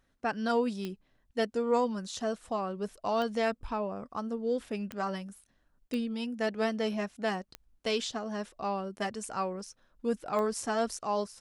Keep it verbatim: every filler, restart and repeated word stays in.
But know ye, that the Romans shall fall with all their power on the wolfing dwellings, deeming that when they have that, they shall have all that is ours, with ourselves also.